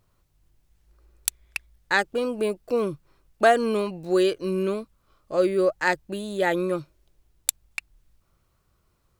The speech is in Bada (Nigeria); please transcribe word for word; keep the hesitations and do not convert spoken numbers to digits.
Akpengbin-kun kpenu bue nnu oyo akpi yanyo.